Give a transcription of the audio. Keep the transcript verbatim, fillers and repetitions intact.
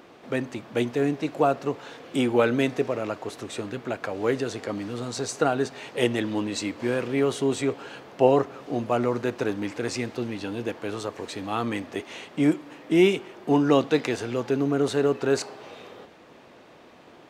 veinte veinticuatro, igualmente para la construcción de placahuellas y caminos ancestrales en el municipio de Río Sucio por un valor de tres mil trescientos millones de pesos aproximadamente, y, y un lote que es el lote número cero tres,